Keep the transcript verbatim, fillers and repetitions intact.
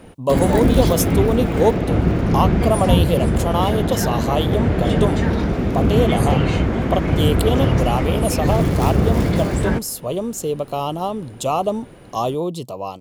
बहुमूल्यवस्तूनि भोक्तुम् आक्रमणैः रक्षणाय च साहाय्यं कर्तुं पटेलः प्रत्येकेन ग्रामेण सह कार्यं कर्तुं स्वयंसेवकानां जालम् आयोजितवान्।